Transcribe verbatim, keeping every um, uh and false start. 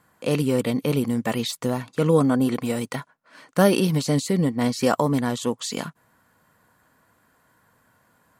eliöiden elinympäristöä ja luonnonilmiöitä tai ihmisen synnynnäisiä ominaisuuksia.